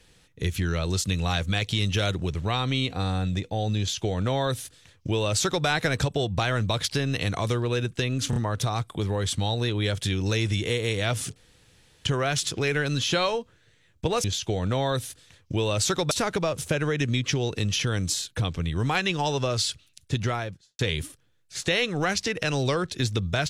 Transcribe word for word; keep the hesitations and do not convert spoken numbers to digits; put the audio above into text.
if you're uh, listening live. Mackey and Judd with Rami on the all-new Score North. We'll uh, circle back on a couple Byron Buxton and other related things from our talk with Roy Smalley. We have to lay the A A F to rest later in the show. But let's Score North. We'll uh, circle back. Let's talk about Federated Mutual Insurance Company, reminding all of us to drive safe. Staying rested and alert is the best